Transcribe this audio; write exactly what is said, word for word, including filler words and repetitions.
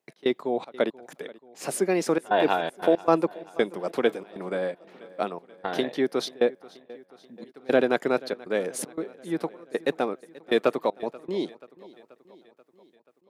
傾向を測りたくて、さすがにそれってコーン&コンセントが取れてないので、あの研究として認められなくなっちゃうので、そういうところで得たデータとかをもとに